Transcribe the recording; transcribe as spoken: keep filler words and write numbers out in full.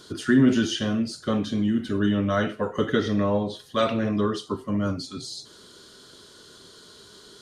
The three magicians continue to reunite for occasional Flatlanders performances.